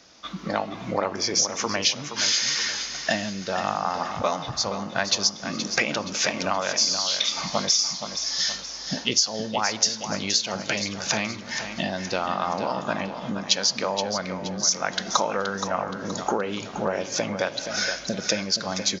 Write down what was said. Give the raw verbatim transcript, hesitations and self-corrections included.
you know, whatever this is, information. And uh, well, so I just, I just paint on the thing, you know, that's when it's, when it's, it's all white when you start painting the thing, and uh, well, then I just go and select a color, you know, gray, where I think that, that the thing is going to